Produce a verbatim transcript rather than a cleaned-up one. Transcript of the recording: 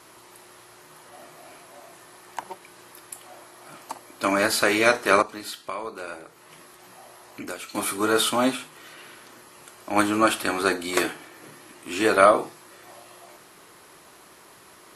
Então essa aí é a tela principal da, das configurações, onde nós temos a guia geral,